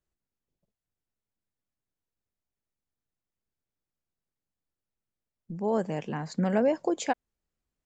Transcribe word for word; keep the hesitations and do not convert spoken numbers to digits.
Borderlands, no lo había escuchado.